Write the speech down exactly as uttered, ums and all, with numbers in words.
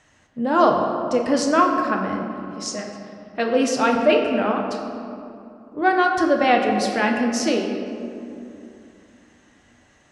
No, Dick has not come in, he said. At least I think not. Run up to the bedrooms, Frank, and see.